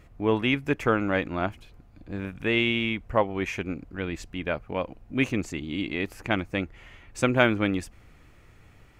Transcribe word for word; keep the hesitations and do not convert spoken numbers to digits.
We'll leave the turn right and left. They probably shouldn't really speed up. Well, we can see. It's the kind of thing. Sometimes when you